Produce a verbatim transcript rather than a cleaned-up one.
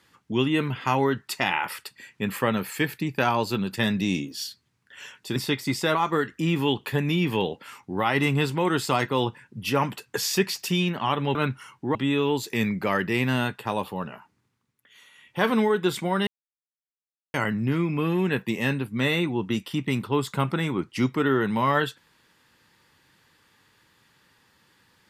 William Howard Taft in front of fifty thousand attendees. To sixty-seven, Robert Evel Knievel, riding his motorcycle, jumped sixteen automobiles in Gardena, California. Heavenward this morning, our new moon at the end of May will be keeping close company with Jupiter and Mars.